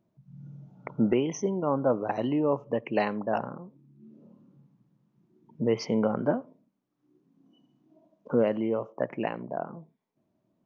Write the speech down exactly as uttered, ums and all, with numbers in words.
basing on the value of that lambda, basing on the value of that lambda.